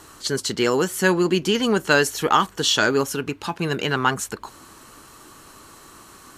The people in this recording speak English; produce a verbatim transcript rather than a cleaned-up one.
to deal with. So we'll be dealing with those throughout the show. We'll sort of be popping them in amongst the